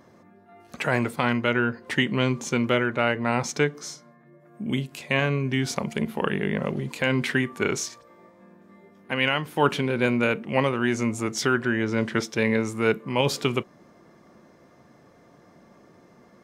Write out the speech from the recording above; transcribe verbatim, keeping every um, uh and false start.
trying to find better treatments and better diagnostics, we can do something for you. You know, we can treat this. I mean, I'm fortunate in that one of the reasons that surgery is interesting is that most of the